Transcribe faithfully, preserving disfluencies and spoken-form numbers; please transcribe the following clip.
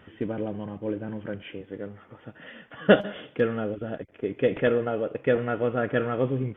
stessi parlando napoletano francese, che era una cosa, che era una cosa, che, che- che era una, co- che era una cosa, che era una cosa